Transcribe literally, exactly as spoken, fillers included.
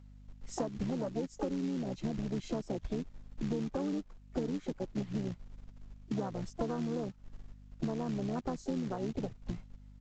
सध्या लगेच तरी मी माझ्या भविष्यासाठी गुंतवणूक करू शकत नाही. या वास्तवामुळे मला मनापासून वाईट वाटते.